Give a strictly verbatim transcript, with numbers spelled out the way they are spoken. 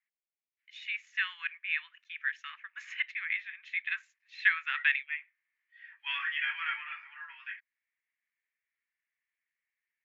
she still wouldn't be able to keep herself from the situation. She just shows up anyway. Well, you know what? I want to I want to roll with it.